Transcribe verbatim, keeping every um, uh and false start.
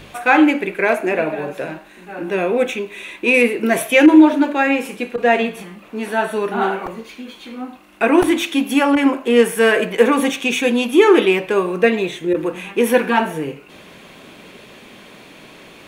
Пасхальная прекрасная работа. Да. Да, очень. И на стену можно повесить и подарить, не зазорно. А розочки из чего? Розочки делаем из... Розочки еще не делали, это в дальнейшем из органзы.